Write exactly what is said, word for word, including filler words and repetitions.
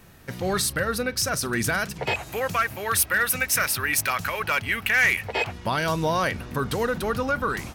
four Spares and Accessories at four by four spares and accessories dot co dot U K. Buy online for door-to-door delivery.